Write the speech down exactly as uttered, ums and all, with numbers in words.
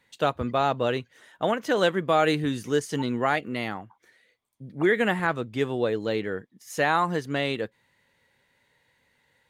stopping by, buddy. I want to tell everybody who's listening right now, we're going to have a giveaway later. Sal has made a